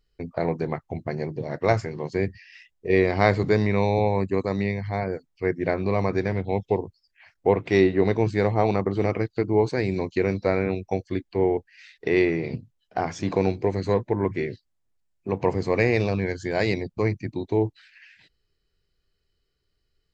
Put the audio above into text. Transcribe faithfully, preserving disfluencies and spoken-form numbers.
a los demás compañeros de la clase. Entonces, eh, ajá, eso terminó yo también, ajá, retirando la materia mejor por, porque yo me considero, ajá, una persona respetuosa y no quiero entrar en un conflicto eh, así con un profesor, por lo que los profesores en la universidad y en estos institutos